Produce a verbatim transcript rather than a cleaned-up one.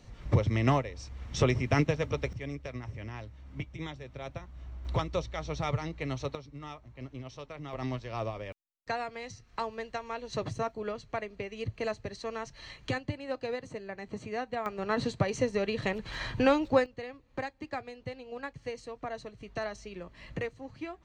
Pues menores, solicitantes de protección internacional, víctimas de trata. ¿Cuántos casos habrán que nosotros no, que, y nosotras no habremos llegado a ver? Cada mes aumentan más los obstáculos para impedir que las personas que han tenido que verse en la necesidad de abandonar sus países de origen no encuentren prácticamente ningún acceso para solicitar asilo, refugio